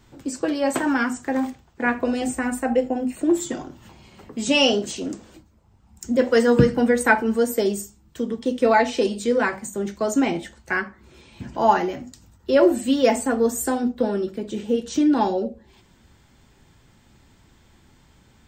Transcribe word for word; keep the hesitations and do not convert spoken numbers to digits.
escolhi essa máscara pra começar a saber como que funciona. Gente, depois eu vou conversar com vocês tudo o que que eu achei de lá, questão de cosmético, tá? Olha, eu vi essa loção tônica de retinol.